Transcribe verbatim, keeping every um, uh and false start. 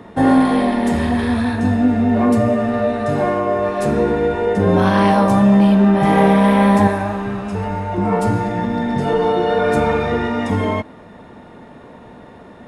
My only man.